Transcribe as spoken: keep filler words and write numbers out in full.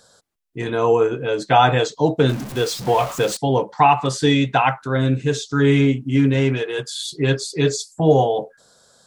You know, as God has opened this book that's full of prophecy, doctrine, history, you name it, it's it's it's full